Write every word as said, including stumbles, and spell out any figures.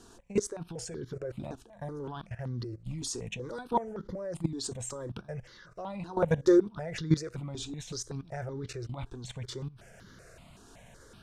is therefore suited for both left and right-handed usage, and not everyone requires the use of a side button. I, however, do. I actually use it for the most useless thing ever, which is weapon switching.